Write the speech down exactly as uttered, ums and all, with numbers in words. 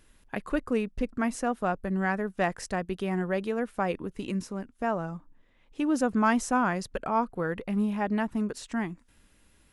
I quickly picked myself up, and rather vexed I began a regular fight with the insolent fellow. He was of my size, but awkward, and he had nothing but strength.